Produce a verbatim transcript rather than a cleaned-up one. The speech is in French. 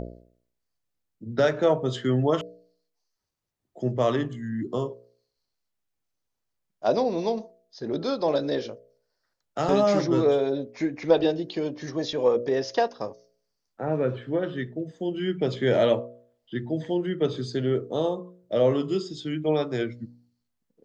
D'accord, parce que moi, je- qu'on parlait du un. Ah non, non, non, c'est le deux dans la neige. C'est- Tu Ah, joues, bah, tu... euh, tu, tu m'as bien dit que tu jouais sur euh, P S quatre. ah, bah, tu vois, j'ai confondu parce que, alors, j'ai confondu parce que c'est le un. Alors, le deux c'est celui dans la neige, du coup.